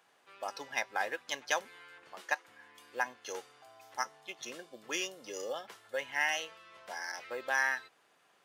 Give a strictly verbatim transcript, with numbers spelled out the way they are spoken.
và thu hẹp lại rất nhanh chóng bằng cách lăn chuột hoặc di chuyển đến vùng biên giữa V hai và V ba.